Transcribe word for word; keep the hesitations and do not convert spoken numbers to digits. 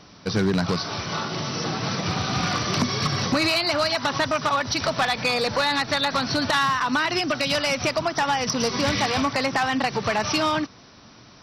servir las cosas. Muy bien, les voy a pasar por favor, chicos, para que le puedan hacer la consulta a Marvin, porque yo le decía cómo estaba de su lesión, sabíamos que él estaba en recuperación.